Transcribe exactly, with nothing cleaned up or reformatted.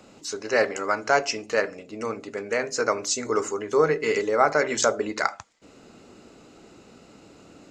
Questo determinano vantaggi in termini di non dipendenza da un singolo fornitore e elevata riusabilità.